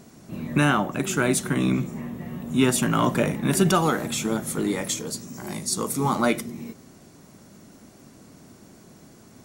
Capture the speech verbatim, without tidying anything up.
Now, extra ice cream, yes or no? Okay, and it's a dollar extra for the extras. Alright, so if you want like